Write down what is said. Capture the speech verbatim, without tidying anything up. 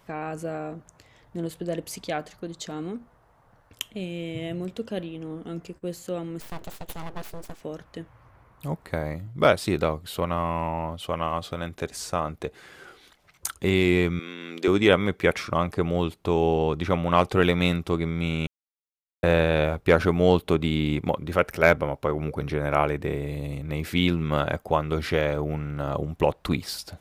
casa, nell'ospedale psichiatrico, diciamo, e è molto carino, anche questo ha un messaggio sociale abbastanza forte. Ok, beh sì, dai, suona, suona, suona interessante. E mh, devo dire, a me piacciono anche molto, diciamo, un altro elemento che mi eh, piace molto di, mo, di Fight Club, ma poi comunque in generale de- nei film, è quando c'è un, un plot twist.